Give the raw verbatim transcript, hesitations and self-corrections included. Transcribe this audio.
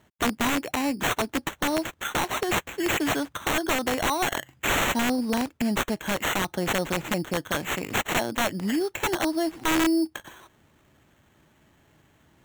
like bag eggs, like the twelve precious pieces of cargo they are. So let Instacart shoppers overthink your groceries so that you can overthink